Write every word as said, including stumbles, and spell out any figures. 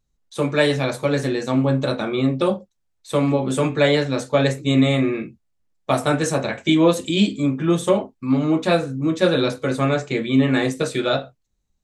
son playas a las cuales se les da un buen tratamiento, son, mo- son playas las cuales tienen bastantes atractivos y incluso muchas, muchas de las personas que vienen a esta ciudad